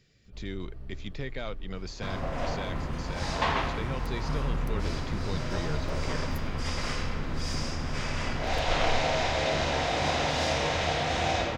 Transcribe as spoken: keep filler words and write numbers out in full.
to, if you take out, you know, the sack, the sacks and the sacks, they held, they still held Florida to two point three yards per carry.